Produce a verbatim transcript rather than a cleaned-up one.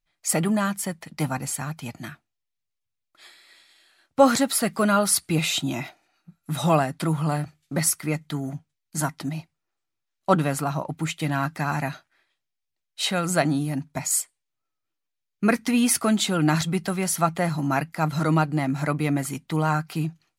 sedmnáct set devadesát jedna. Pohřeb se konal spěšně, v holé truhle, bez květů, za tmy. Odvezla ho opuštěná kára. Šel za ní jen pes. Mrtvý skončil na hřbitově svatého Marka v hromadném hrobě mezi tuláky,